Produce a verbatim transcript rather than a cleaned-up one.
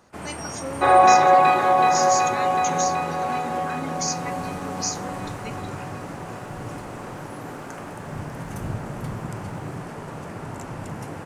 They perform sophisticated strategies, allowing the unexpected for the swift victory.